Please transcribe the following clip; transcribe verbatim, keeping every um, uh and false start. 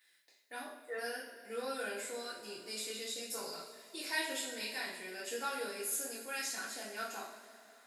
然后觉得如果有人说你那谁谁谁走了，一开始是没感觉的，直到有一次你忽然想起来你要找